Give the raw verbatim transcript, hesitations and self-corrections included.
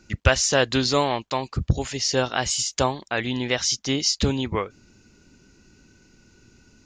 Il passa deux ans en tant que professeur assistant à l'université Stony Brook.